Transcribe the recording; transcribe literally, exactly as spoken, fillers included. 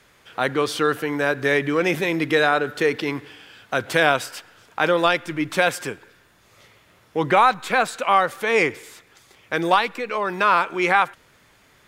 I'd go surfing that day, do anything to get out of taking a test. I don't like to be tested. Well, God tests our faith, and like it or not, we have to.